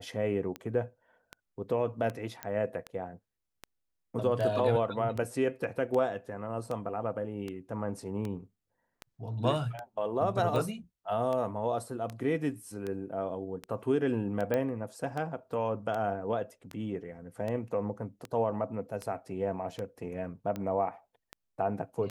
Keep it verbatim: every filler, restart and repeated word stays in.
عشاير وكده، وتقعد بقى تعيش حياتك يعني، طب وتقعد ده جامد تطور بقى. قوي. بس هي بتحتاج وقت يعني، انا اصلا بلعبها بقالي ثماني سنين. ليه والله بقى؟ والله بقى الدرجه اصلا. دي؟ اه، ما هو اصل الابجريدز او تطوير المباني نفسها بتقعد بقى وقت كبير يعني، فاهم؟ بتقعد ممكن تطور مبنى تسعة ايام عشر ايام مبنى واحد. انت عندك فوق